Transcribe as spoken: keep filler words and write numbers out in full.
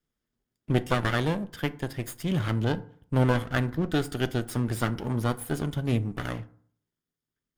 Mittlerweile trägt der Textilhandel nur noch ein gutes Drittel zum Gesamtumsatz des Unternehmens bei.